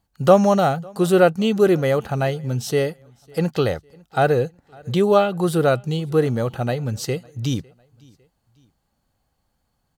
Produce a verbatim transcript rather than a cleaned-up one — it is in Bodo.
दमनआ गुजरातनि बोरिमायाव थानाय मोनसे एन्क्लेव आरो दीउआ गुजरातनि बोरिमायाव थानाय मोनसे दिप।